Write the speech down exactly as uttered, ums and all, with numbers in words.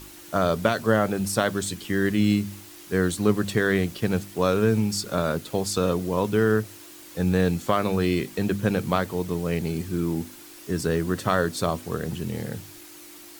uh, background in cybersecurity. There's libertarian Kenneth Blevins, uh, Tulsa welder, and then finally independent Michael Delaney, who is a retired software engineer.